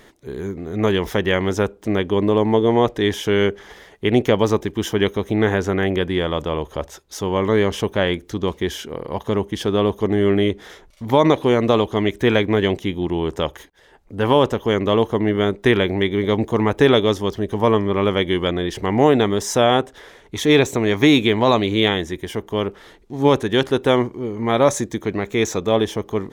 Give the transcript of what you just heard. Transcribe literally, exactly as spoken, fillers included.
nagyon fegyelmezettnek gondolom magamat, és én inkább az a típus vagyok, aki nehezen engedi el a dalokat. Szóval nagyon sokáig tudok és akarok is a dalokon ülni. Vannak olyan dalok, amik tényleg nagyon kigurultak. De voltak olyan dalok, amiben tényleg még, még amikor már tényleg az volt, mikor valamivel a levegőben is már majdnem összeállt, és éreztem, hogy a végén valami hiányzik, és akkor volt egy ötletem, már azt hittük, hogy már kész a dal, és akkor